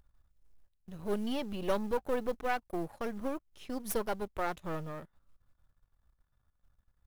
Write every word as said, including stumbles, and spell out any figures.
ধোনীয়ে বিলম্ব কৰিব পৰা কৌশলবোৰ ক্ষোভ জগাব পৰা ধৰণৰ